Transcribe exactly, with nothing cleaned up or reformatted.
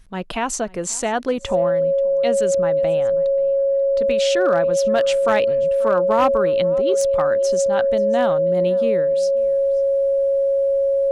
My cassock is sadly torn, as is my band. To be sure, I was much frightened, for a robbery in these parts has not been known many years.